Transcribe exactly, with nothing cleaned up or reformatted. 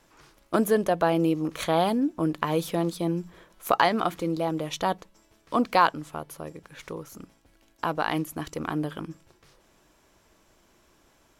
und sind dabei neben Krähen und Eichhörnchen vor allem auf den Lärm der Stadt und Gartenfahrzeuge gestoßen. Aber eins nach dem anderen.